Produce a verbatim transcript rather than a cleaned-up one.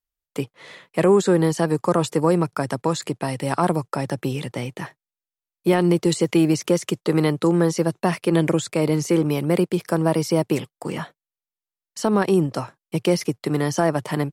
ja ruusuinen sävy korosti voimakkaita poskipäitä ja arvokkaita piirteitä. Jännitys ja tiivis keskittyminen tummensivat pähkinänruskeiden silmien meripihkan värisiä pilkkuja. Sama into ja keskittyminen saivat hänen